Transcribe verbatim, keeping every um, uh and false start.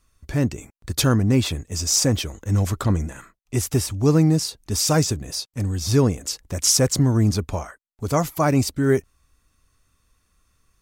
Pending, determination is essential in overcoming them. It's this willingness, decisiveness, and resilience that sets Marines apart. With our fighting spirit,